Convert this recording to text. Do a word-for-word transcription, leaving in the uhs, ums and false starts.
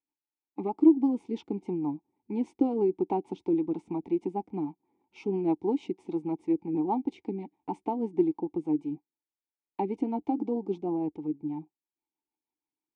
Вокруг было слишком темно. Не стоило и пытаться что-либо рассмотреть из окна. Шумная площадь с разноцветными лампочками осталась далеко позади. А ведь она так долго ждала этого дня.